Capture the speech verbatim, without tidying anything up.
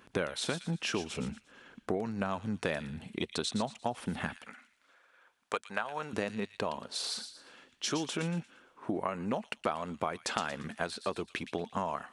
There are certain children born now and then. It does not often happen, but now and then it does. Children who are not bound by time as other people are.